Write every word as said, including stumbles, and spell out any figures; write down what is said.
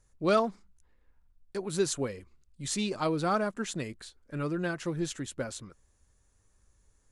Well, it was this way. You see, I was out after snakes and other natural history specimens.